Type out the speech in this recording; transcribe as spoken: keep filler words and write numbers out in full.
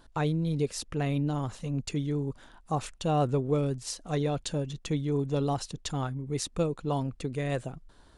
I need explain nothing to you after the words I uttered to you the last time we spoke long together.